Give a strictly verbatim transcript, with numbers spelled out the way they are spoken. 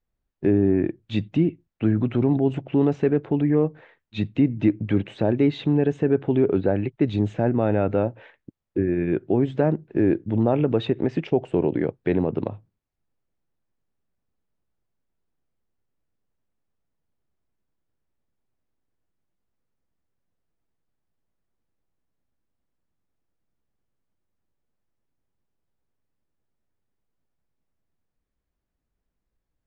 e, ciddi duygu durum bozukluğuna sebep oluyor. Ciddi di- dürtüsel değişimlere sebep oluyor. Özellikle cinsel manada. E, o yüzden e, bunlarla baş etmesi çok zor oluyor benim adıma.